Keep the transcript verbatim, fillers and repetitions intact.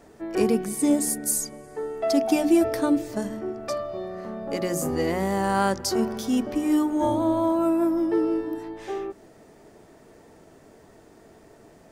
It exists to give you comfort. It is there to keep you warm.